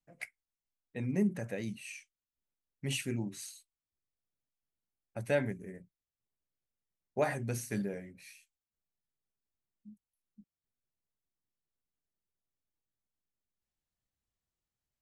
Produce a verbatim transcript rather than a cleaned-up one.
ان انت تعيش مش فلوس، هتعمل ايه؟ واحد بس اللي يعيش.